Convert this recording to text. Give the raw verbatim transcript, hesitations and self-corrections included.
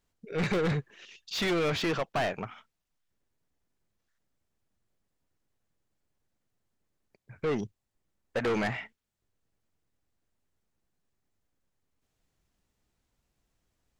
ชื่อชื่อเขาแปลกเนาะเฮ้ยไปดูไหม